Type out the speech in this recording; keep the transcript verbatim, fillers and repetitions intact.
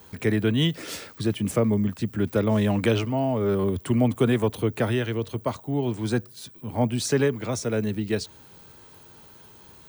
Calédonie. Vous êtes une femme aux multiples talents et engagements. Euh, tout le monde connaît votre carrière et votre parcours. Vous êtes rendue célèbre grâce à la navigation